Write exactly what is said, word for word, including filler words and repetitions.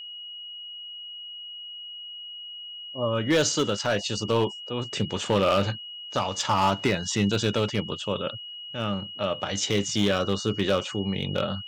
呃，粤式的菜其实都都挺不错的，早茶、点心这些都挺不错的，像呃白切鸡啊，都是比较出名的。